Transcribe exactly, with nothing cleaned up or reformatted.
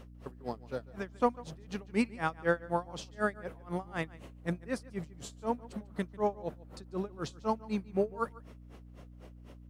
whatever you want to share. There's so much digital media out there, and we're all sharing it online, and this gives you so much more control to deliver so many more